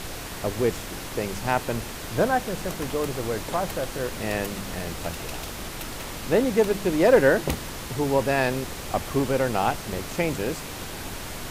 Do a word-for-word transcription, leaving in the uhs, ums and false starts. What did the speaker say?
of which things happen. Then I can simply go to the word processor and, and touch it out. Then you give it to the editor, who will then approve it or not, make changes.